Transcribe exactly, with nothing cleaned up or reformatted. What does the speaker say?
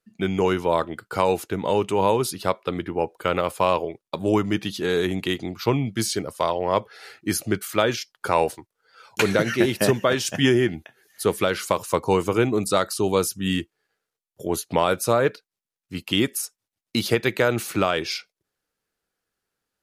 einen Neuwagen gekauft im Autohaus. Ich habe damit überhaupt keine Erfahrung. Womit ich äh, hingegen schon ein bisschen Erfahrung habe, ist mit Fleisch kaufen. Und dann gehe ich zum Beispiel hin zur Fleischfachverkäuferin und sage sowas wie: Prost Mahlzeit, wie geht's? Ich hätte gern Fleisch.